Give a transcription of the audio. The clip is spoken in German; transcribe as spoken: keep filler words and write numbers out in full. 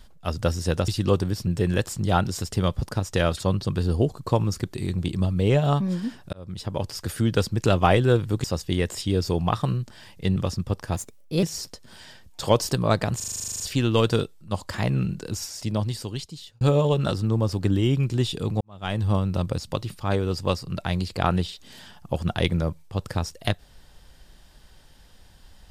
Also das ist ja das, was die Leute wissen. In den letzten Jahren ist das Thema Podcast ja schon so ein bisschen hochgekommen. Es gibt irgendwie immer mehr. Mhm. Ähm, ich habe auch das Gefühl, dass mittlerweile wirklich, was wir jetzt hier so machen, in was ein Podcast ist, trotzdem aber ganz viele Leute noch keinen, sie noch nicht so richtig hören, also nur mal so gelegentlich irgendwo mal reinhören, dann bei Spotify oder sowas und eigentlich gar nicht auch eine eigene Podcast-App